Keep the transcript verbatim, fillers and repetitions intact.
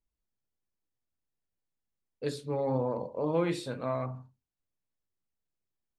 اسمه هويسن اه.